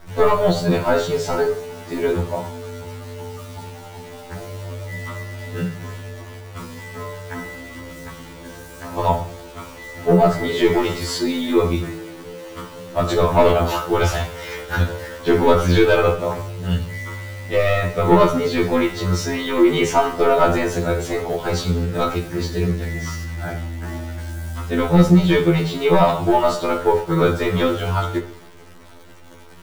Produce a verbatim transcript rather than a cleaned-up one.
これはもうすでに配信されているのか。うんかな。ごがつにじゅうごにち水曜日。あ、違う、まだだ。ごめんなさい。じゃあごがつじゅうしちだったわ。うん。えーっと、ごがつにじゅうごにちの水曜日にサントラが全世界で先行配信が決定してるみたいです。はい。で、ろくがつにじゅうくにちにはボーナストラックを含む全よんじゅうはちきょく